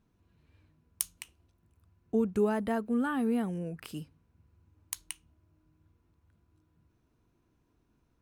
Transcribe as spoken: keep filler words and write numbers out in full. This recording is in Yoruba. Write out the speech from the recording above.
Odò adágún láàrin àwọn òkè.